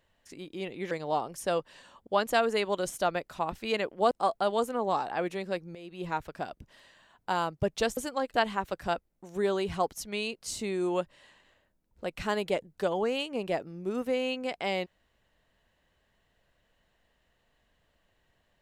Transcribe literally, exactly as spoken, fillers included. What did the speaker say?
you know, you're drinking along. So once I was able to stomach coffee, and it was uh, it wasn't a lot. I would drink like maybe half a cup. Um, but just wasn't like that half a cup really helped me to like kind of get going and get moving. And